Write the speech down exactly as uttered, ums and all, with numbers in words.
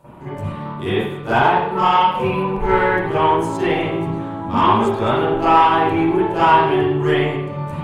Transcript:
If that mockingbird don't sing, Mama's gonna buy you a diamond ring.